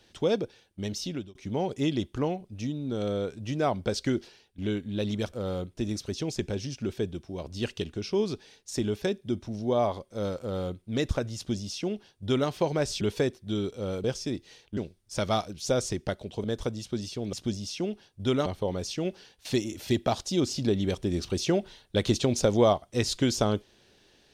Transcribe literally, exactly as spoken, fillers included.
web, même si le document est les plans d'une, euh, d'une arme. Parce que le, la liberté euh, d'expression, c'est pas juste le fait de pouvoir dire quelque chose, c'est le fait de pouvoir euh, euh, mettre à disposition de l'information. Le fait de euh, verser, non, ça va, ça c'est pas contre mettre à disposition, disposition de l'information fait fait partie aussi de la liberté d'expression. La question de savoir est-ce que ça